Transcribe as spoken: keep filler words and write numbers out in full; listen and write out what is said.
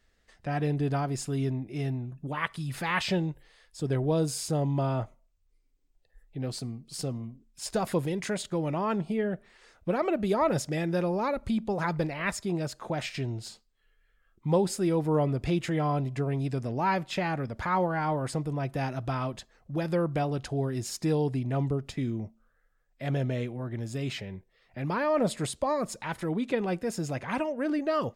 That ended obviously in, in wacky fashion. So there was some, uh, you know, some, some stuff of interest going on here, but I'm going to be honest, man, that a lot of people have been asking us questions, mostly over on the Patreon during either the live chat or the power hour or something like that, about whether Bellator is still the number two M M A organization. And my honest response after a weekend like this is like, I don't really know.